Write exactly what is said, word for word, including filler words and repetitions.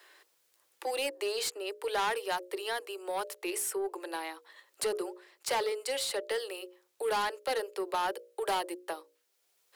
ਪੂਰੇ ਦੇਸ਼ ਨੇ ਪੁਲਾੜ ਯਾਤਰੀਆਂ ਦੀ ਮੌਤ ਤੇ ਸੋਗ ਮਨਾਇਆ ਜਦੋਂ ਚੈਲੰਜਰ ਸ਼ਟਲ ਨੇ ਉਡਾਨ ਭਰਨ ਤੋਂ ਬਾਅਦ ਉਡਾ ਦਿੱਤਾ।